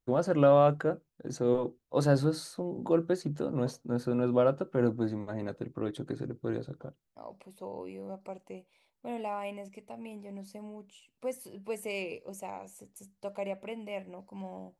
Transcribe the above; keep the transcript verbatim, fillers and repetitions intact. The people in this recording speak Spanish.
¿Cómo hacer la vaca? Eso, o sea, eso es un golpecito, no es, no, eso no es barato, pero pues imagínate el provecho que se le podría sacar. No, pues obvio, aparte, bueno, la vaina es que también yo no sé mucho, pues, pues, eh, o sea, se, se tocaría aprender, ¿no? Como